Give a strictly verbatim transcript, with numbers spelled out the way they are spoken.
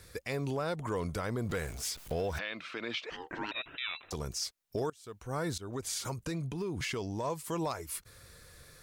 and lab-grown diamond bands, all hand-finished excellence. Or surprise her with something blue she'll love for life.